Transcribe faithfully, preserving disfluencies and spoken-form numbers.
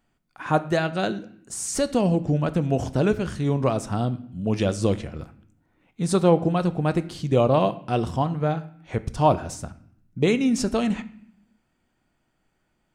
حداقل سه تا حکومت مختلف خیون رو از هم مجزا کردن. این سه تا حکومت حکومت کیدارا، الخان و هپتال هستن. بین این سه تا این